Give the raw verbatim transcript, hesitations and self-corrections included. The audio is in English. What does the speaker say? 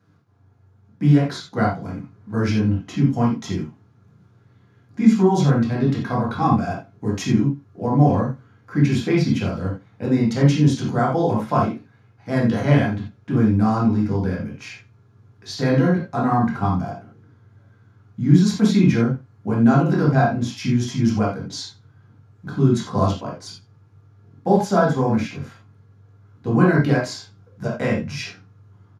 B X Grappling, version two point two. These rules are intended to cover combat where two or more creatures face each other and the intention is to grapple or fight hand-to-hand, doing non-lethal damage. Standard unarmed combat. Use this procedure when none of the combatants choose to use weapons. Includes claws bites. Both sides roll initiative. The winner gets the edge.